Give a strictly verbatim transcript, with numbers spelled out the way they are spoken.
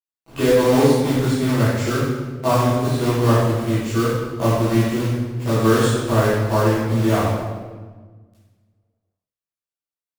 gave a most interesting lecture on the oceanographic feature of the region traversed by a party in the island.